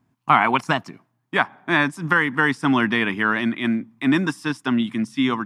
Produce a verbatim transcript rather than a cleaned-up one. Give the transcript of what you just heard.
All right, what's that do? Yeah, it's very, very similar data here. And, and, and in the system, you can see over